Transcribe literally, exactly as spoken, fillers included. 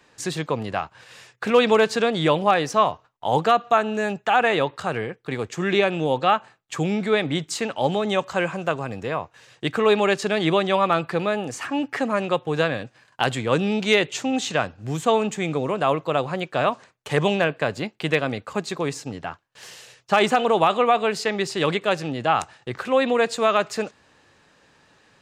쓰실 겁니다. 클로이 모레츠는 이 영화에서 억압받는 딸의 역할을, 그리고 줄리안 무어가 종교에 미친 어머니 역할을 한다고 하는데요. 이 클로이 모레츠는 이번 영화만큼은 상큼한 것보다는 아주 연기에 충실한 무서운 주인공으로 나올 거라고 하니까요. 개봉날까지 기대감이 커지고 있습니다. 자, 이상으로 와글와글 씨엔비씨 여기까지입니다. 클로이 모레츠와 같은